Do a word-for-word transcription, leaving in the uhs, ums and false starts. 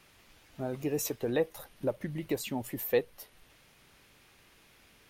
Malgré cette lettre, la publication fut faite.